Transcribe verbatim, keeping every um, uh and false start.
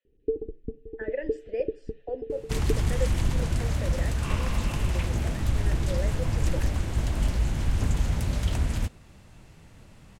A grans trets, hom pot dir que cada tipus està integrat en un sistema de naturalesa popular.